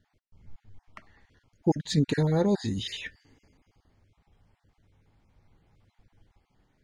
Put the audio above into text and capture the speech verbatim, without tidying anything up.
Ur ttenkareɣ ara zik.